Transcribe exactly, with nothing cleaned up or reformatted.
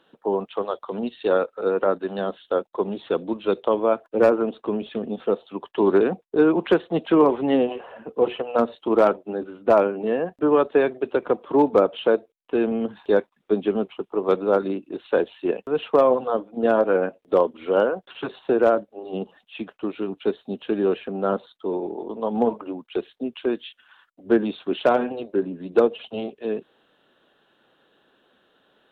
połączona Komisja Rady Miasta, Komisja Budżetowa razem z Komisją Infrastruktury. Uczestniczyło w niej osiemnastu radnych zdalnie. Była to jakby taka próba przed tym, jak będziemy przeprowadzali sesję. Wyszła ona w miarę dobrze. Wszyscy radni, ci, którzy uczestniczyli, osiemnastu, no mogli uczestniczyć, byli słyszalni, byli widoczni.